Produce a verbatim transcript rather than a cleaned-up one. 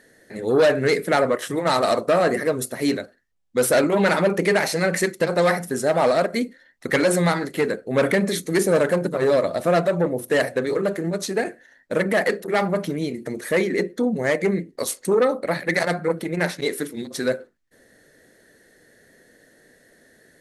وهو انه يقفل على برشلونه على ارضها دي حاجه مستحيله. بس قال لهم انا عملت كده عشان انا كسبت ثلاثة واحد في الذهاب على ارضي، فكان لازم اعمل كده، وما ركنتش اتوبيس، انا ركنت طياره قفلها ضربه مفتاح. ده بيقول لك الماتش ده رجع ايتو لعب باك يمين. انت متخيل ايتو مهاجم اسطوره راح رجع لعب باك يمين عشان يقفل في الماتش ده؟